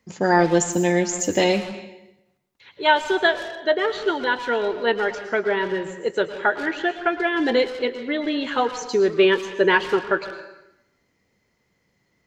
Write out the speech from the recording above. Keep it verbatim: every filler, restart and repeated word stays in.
for our listeners today? Yeah, so the, the National Natural Landmarks Program is it's a partnership program, and it, it really helps to advance the national parks